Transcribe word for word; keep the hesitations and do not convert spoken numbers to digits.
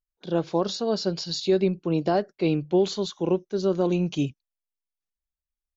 Reforça la sensació d'impunitat que impulsa els corruptes a delinquir.